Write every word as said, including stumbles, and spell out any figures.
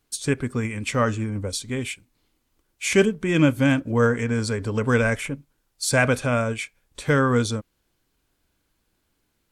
is typically in charge of the investigation. Should it be an event where it is a deliberate action, sabotage, terrorism,